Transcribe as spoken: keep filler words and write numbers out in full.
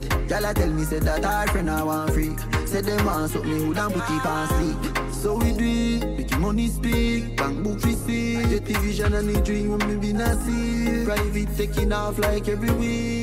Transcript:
Y'all tell me say that our friend I want freak. Say them want something who don't put it on sleep. So we do it, make money speak. Bank book receipt, the vision and the dream when me be nasty. Private taking off like every week.